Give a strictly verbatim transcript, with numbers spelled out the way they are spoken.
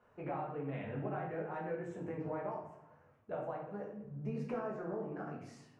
a godly man. And what I, no I noticed some things right off. Of like, these guys are really nice.